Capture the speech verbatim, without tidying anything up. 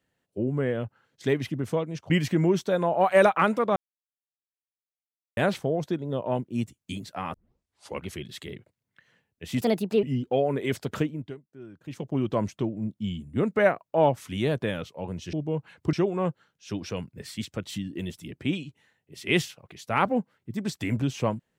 romaer, slaviske befolkningsgrupper, politiske modstandere og alle andre, der deres forestillinger om et ensartet folkefællesskab. Nazisterne de blev i årene efter krigen dømt ved krigsforbryderdomstolen i Nürnberg, og flere af deres organisationer, positioner, såsom nazistpartiet N S D A P, S S og Gestapo, ja, de blev stemplet som